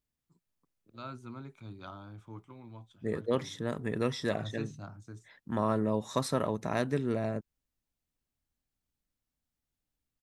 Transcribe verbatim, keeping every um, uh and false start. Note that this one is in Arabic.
لا الزمالك هي- هيفوت لهم الماتش، ما احتمال كبير. يقدرش، لا ما يقدرش ده عشان حاسسها حاسسها. ما لو خسر او تعادل